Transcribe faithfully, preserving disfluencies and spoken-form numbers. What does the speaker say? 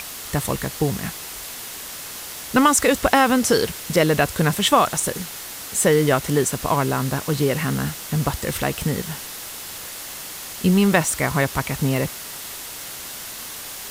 där folk att bo med. När man ska ut på äventyr gäller det att kunna försvara sig, säger jag till Lisa på Arlanda och ger henne en butterfly-kniv. I min väska har jag packat ner ett